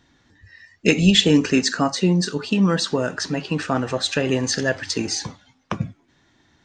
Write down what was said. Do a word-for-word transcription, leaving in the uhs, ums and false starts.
It usually includes cartoons or humorous works making fun of Australian celebrities.